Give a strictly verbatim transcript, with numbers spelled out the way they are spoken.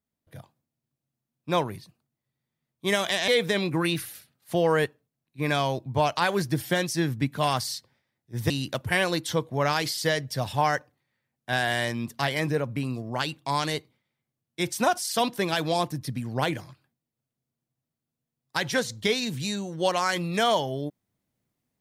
go. No reason. You know, I gave them grief for it, you know, but I was defensive because they apparently took what I said to heart, and I ended up being right on it. It's not something I wanted to be right on. I just gave you what I know